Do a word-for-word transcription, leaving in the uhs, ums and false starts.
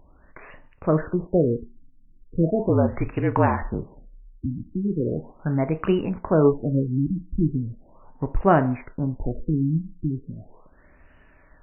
Closely fitted, perpendicular glasses, and either hermetically enclosed in a needed tubing, were plunged in profound business.